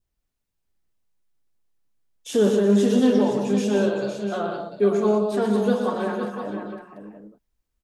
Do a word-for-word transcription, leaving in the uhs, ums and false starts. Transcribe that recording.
是是，尤其是那种就是呃，比如说像你最好的两个孩子。